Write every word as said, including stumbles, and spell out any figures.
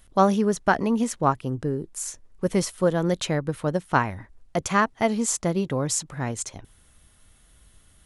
While he was buttoning his walking boots, with his foot on the chair before the fire, a tap at his study door surprised him.